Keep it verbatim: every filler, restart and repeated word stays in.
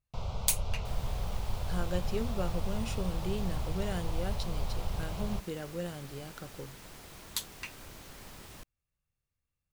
Ahagati y'obubaho bw'enshozi obw'erangi ya kinekye hariho omupiira gw'erangi ya kakobe.